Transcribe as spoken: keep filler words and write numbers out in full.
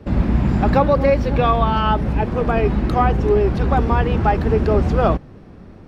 A couple of days ago, um, I put my car through. It took my money, but I couldn't go through.